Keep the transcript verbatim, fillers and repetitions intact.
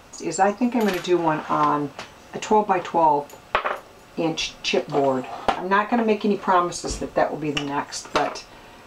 is I think I'm going to do one on a twelve by twelve inch chipboard. I'm not going to make any promises that that will be the next, but